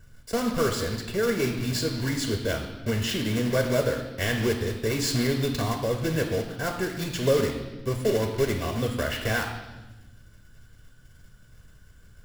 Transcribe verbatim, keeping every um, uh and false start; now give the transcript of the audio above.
Some persons carry a piece of grease with them when shooting in wet weather, and with it they smear the top of the nipple after each loading before putting on the fresh cap.